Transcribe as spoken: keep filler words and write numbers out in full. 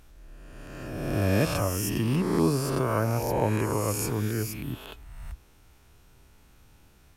Metaverse ist eine Raumdekoration, die es gibt.